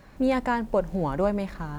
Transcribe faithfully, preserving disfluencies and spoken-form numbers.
มีอาการปวดหัวด้วยไหมคะ